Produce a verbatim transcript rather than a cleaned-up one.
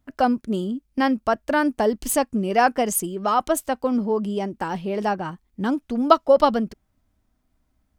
Company ನನ್ ಪತ್ರನ್ ತಲ್ಪಿಸಕ್ ನಿರಾಕರ್ಸಿ ವಾಪಸ್ ತಕೊಂಡ್ ಹೋಗಿ ಅಂತ ಹೇಳ್ದಾಗ ನಂಗ್ ತುಂಬಾ ಕೋಪ ಬಂತು.